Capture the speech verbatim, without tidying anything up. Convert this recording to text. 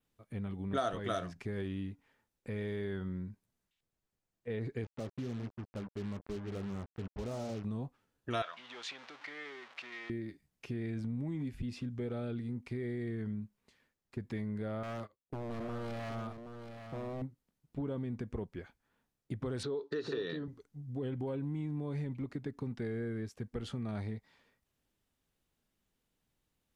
en algunos claro, países claro. que hay eh, estaciones, está el tema pues, de las nuevas temporadas, ¿no? Claro. Y yo siento que, que, que es muy difícil ver a alguien que, que tenga una moda puramente propia. Y por eso sí, sí. Que vuelvo al mismo ejemplo que te conté de, de este personaje.